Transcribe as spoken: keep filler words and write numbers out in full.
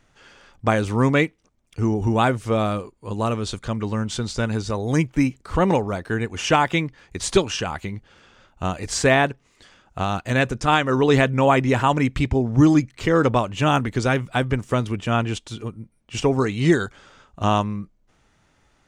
by his roommate, who who I've uh, a lot of us have come to learn since then has a lengthy criminal record. It was shocking. It's still shocking. Uh, it's sad. Uh, and at the time, I really had no idea how many people really cared about John, because I've I've been friends with John just just over a year. Um,